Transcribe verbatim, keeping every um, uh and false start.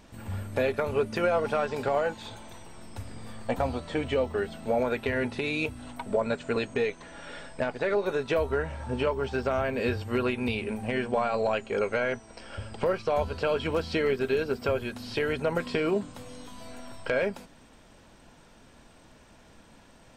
It comes with two advertising cards. It comes with two jokers, one with a guarantee, one that's really big. Now if you take a look at the joker, the joker's design is really neat, and here's why I like it, okay? First off, it tells you what series it is. It tells you it's series number two, okay?